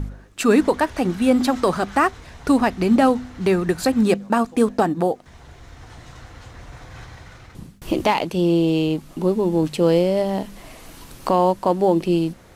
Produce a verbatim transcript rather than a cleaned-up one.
chuối của các thành viên trong tổ hợp tác thu hoạch đến đâu đều được doanh nghiệp bao tiêu toàn bộ. Hiện tại thì với một buồng chuối có có buồng thì